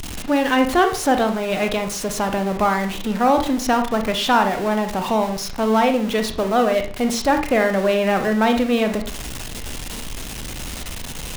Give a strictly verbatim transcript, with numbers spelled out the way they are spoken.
When I thumped suddenly against the side of the barn, he hurled himself like a shot at one of the holes, alighting just below it, and stuck there in a way that reminded me of the